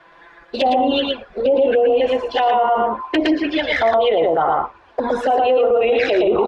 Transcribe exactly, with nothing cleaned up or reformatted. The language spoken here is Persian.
یعنی یه جورایی حس کردم به چیزی که میخوام میرسم. مسئله روی خیلی